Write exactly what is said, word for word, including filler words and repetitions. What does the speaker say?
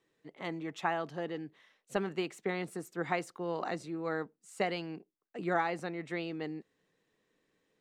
and your childhood and some of the experiences through high school as you were setting your eyes on your dream and